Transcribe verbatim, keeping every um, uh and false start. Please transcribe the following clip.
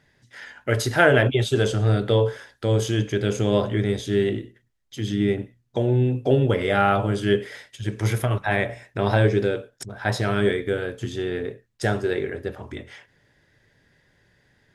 而其他人来面试的时候呢，都都是觉得说有点是就是有点恭恭维啊，或者是就是不是放开，然后他就觉得呃还想要有一个就是这样子的一个人在旁边。